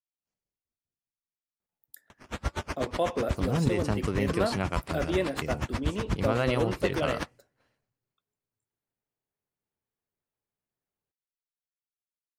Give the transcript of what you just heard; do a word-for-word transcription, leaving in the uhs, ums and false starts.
El poble i el seu antic terme havien estat domini dels barons de Claret.